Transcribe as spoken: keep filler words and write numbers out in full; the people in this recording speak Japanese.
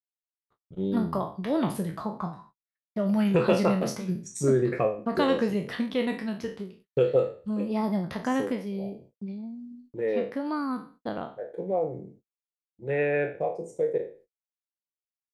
うなんか、ん。ボーナスで買おうかなって思い始めまして、普今。通に買うって宝くじ関係なくなっちゃってる。うん、いや、でも宝くじそっか。ね、ね。ひゃくまんあったらひゃくまん、ね、パート使いたい。